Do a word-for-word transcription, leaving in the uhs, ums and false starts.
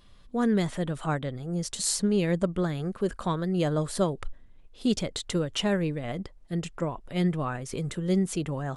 One method of hardening is to smear the blank with common yellow soap, heat it to a cherry red, and drop endwise into linseed oil.